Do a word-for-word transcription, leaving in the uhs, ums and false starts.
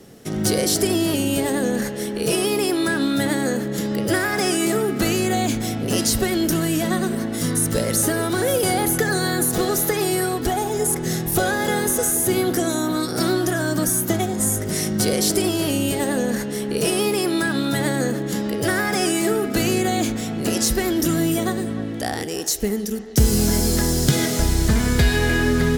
Ce știe inima mea că n-are iubire nici pentru ea. Sper să mă ierți că am spus te iubesc fără să simt că mă îndrăgostesc. Ce știe inima mea că n-are iubire nici pentru ea, dar nici pentru tine.